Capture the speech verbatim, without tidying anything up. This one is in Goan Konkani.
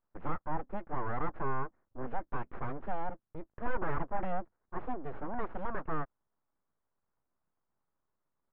जे आर्थीक वेव्हाराचो म्हज्या पाठवांचेर इतलो भार पडत अशें दिसूंक नाशिल्लें म्हाका.